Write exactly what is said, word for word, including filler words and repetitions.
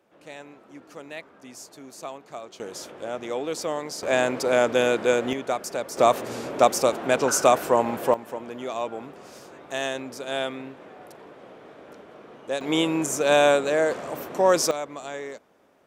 Can you connect these two sound cultures, uh, the older songs and uh, the, the new dubstep stuff, dubstep metal stuff from, from, from the new album? And um, that means uh, there, of course, um, I